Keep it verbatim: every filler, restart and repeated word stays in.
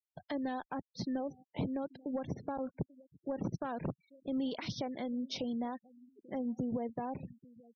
Yna adnodd hynod werthfawr, werthfawr i mi allan yn Tsieina yn ddiweddar.